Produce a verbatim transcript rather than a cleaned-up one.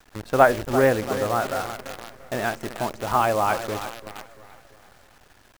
So that is really good, I like that. And it actually points to highlights with